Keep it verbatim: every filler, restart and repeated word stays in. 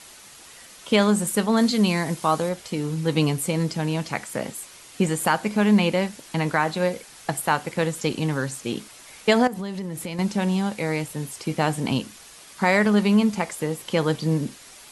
Cale is a civil engineer and father of two living in San Antonio, Texas. He's a South Dakota native and a graduate of South Dakota State University. Cale has lived in the San Antonio area since two thousand eight. Prior to living in Texas, Cale lived in